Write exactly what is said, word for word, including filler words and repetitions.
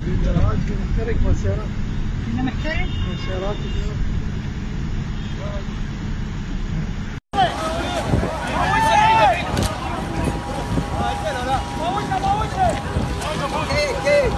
الدراج محترق والسيارات كنا محترق والسيارات